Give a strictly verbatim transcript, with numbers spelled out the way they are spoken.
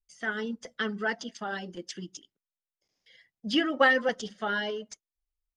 signed and ratified the treaty. Uruguay ratified